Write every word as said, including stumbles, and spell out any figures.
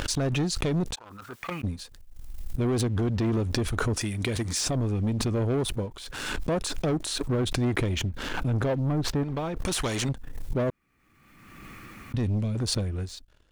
sledges came a ton of the ponies. There was a good deal of difficulty in getting some of them into the horse box, but Oates rose to the occasion and got most in by persuasion, well in by the sailors.